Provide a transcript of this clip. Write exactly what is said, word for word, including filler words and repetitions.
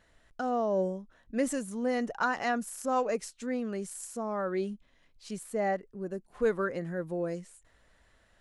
Oh, Missus Lynde, I am so extremely sorry, she said with a quiver in her voice.